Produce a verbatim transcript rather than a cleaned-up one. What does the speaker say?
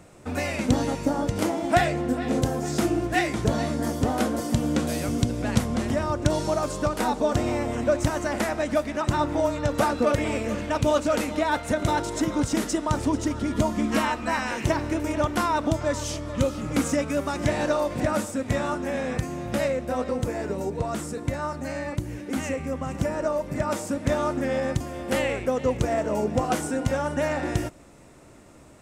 널 찾아 헤매 여기는 안 보이는 방거리 나 모조리 같아 마주치고 싶지만 솔직히 용기가 안 나 가끔 일어나 보면 쉬 여기 이제 그만 괴롭혔으면 해 hey, 너도 외로웠으면 해 이제 그만 괴롭혔으면 해 hey, 너도 외로웠으면 해